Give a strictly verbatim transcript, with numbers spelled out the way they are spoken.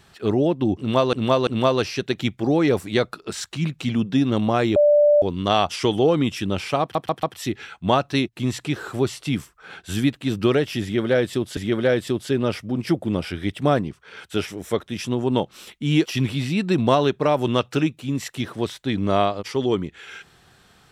роду мала, мала, мала ще такий прояв, як скільки людина має на шоломі чи на шапці мати кінських хвостів. Звідки, до речі, з'являється оце, з'являється оцей наш бунчук у наших гетьманів. Це ж фактично воно. І чингізіди мали право на три кінські хвости на шоломі.